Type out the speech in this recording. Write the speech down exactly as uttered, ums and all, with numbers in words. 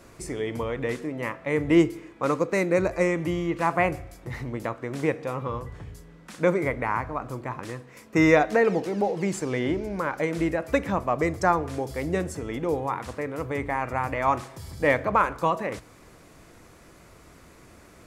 Xử lý mới đấy từ nhà a em đê và nó có tên đấy là a em đê Raven. Mình đọc tiếng Việt cho nó đơn vị gạch đá, các bạn thông cảm nhé. Thì đây là một cái bộ vi xử lý mà a em đê đã tích hợp vào bên trong một cái nhân xử lý đồ họa có tên đó là Vega Radeon để các bạn có thể